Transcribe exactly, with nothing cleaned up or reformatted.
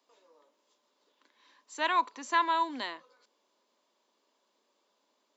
сорока ты самая умная